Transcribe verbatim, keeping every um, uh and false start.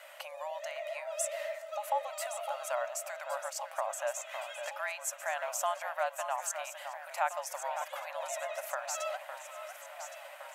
role debuts. We'll follow two of those artists through the rehearsal process. The great soprano Sandra Radvanovsky, who tackles the role of Queen Elizabeth the First.